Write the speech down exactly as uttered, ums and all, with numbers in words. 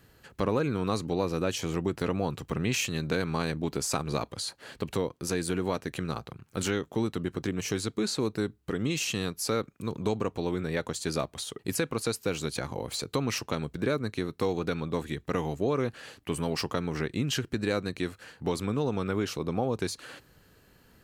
Паралельно у нас була задача зробити ремонт у приміщенні, де має бути сам запис, тобто заізолювати кімнату. Адже коли тобі потрібно щось записувати, приміщення – це ну, добра половина якості запису. І цей процес теж затягувався. То ми шукаємо підрядників, то ведемо довгі переговори, то знову шукаємо вже інших підрядників, бо з минулими не вийшло домовитись.